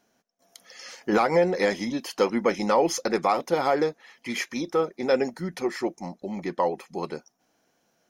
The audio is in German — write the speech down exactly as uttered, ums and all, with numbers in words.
Langen erhielt darüber hinaus eine Wartehalle, die später in einen Güterschuppen umgebaut wurde.